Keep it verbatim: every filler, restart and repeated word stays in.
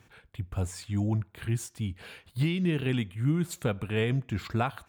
Die Passion Christi, jene religiös verbrämte Schlacht